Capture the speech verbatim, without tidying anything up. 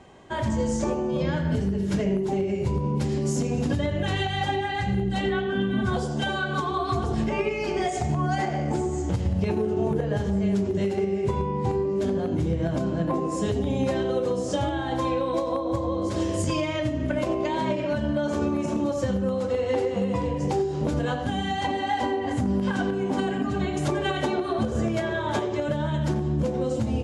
Desde frente, simplemente la mano nos damos y después que murmure la gente, nada me han enseñado los años, siempre caigo en los mismos errores, otra vez a brindar con extraños y a llorar por los míos.